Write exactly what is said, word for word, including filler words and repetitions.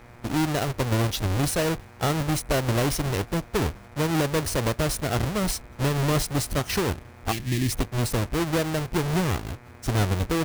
diin na ang pag-launch ng missile ang destabilizing na epekto ng labag sa batas na armas ng mass destruction at ballistic missile program ng Pyongyang. Sinabi nito